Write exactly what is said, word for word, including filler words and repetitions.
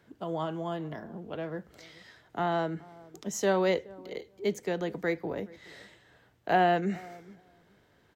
a one one or whatever. Um, so it, it it's good, like a breakaway. Um,